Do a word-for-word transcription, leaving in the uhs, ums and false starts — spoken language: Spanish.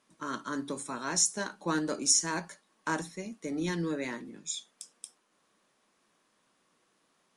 a Antofagasta cuando Isaac Arce tenía nueve años.